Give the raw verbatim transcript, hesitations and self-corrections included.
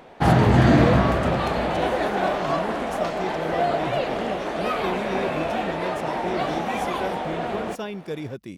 Sign કરી હતી.